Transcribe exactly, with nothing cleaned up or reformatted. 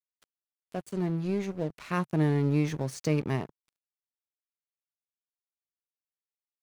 That's an unusual path and an unusual statement.